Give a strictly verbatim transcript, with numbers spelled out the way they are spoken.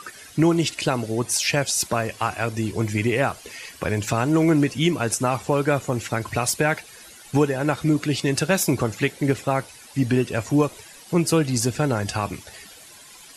Nur nicht Klamroths Chefs bei A R D und W D R. Bei den Verhandlungen mit ihm als Nachfolger von Frank Plasberg wurde er nach möglichen Interessenkonflikten gefragt, wie Bild erfuhr, und soll diese verneint haben.